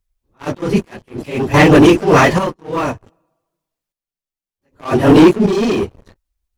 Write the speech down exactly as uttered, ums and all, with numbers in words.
ปลาตัวที่กัดเก่งๆแพงกว่านี้ตั้งหลายเท่าตัวแต่ก่อนแถวนี้ก็มี